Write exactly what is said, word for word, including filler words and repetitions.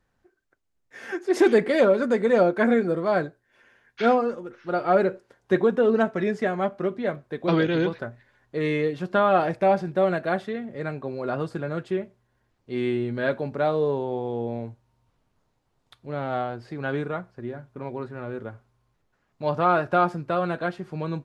Sí, yo te creo, yo te creo, acá es re normal. No, no, pero, pero, a ver, te cuento de una experiencia más propia, te A cuento, ver, a te ver. posta. Eh, yo estaba, estaba sentado en la calle, eran como las doce de la noche, y me había comprado una, sí, una birra, sería, que no me acuerdo si era una birra. Bueno, estaba, estaba sentado en la calle fumando un